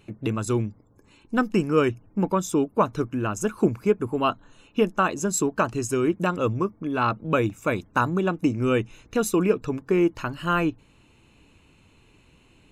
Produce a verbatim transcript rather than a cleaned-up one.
để mà dùng. năm tỷ người, một con số quả thực là rất khủng khiếp đúng không ạ? Hiện tại dân số cả thế giới đang ở mức là bảy phẩy tám mươi lăm tỷ người theo số liệu thống kê tháng hai.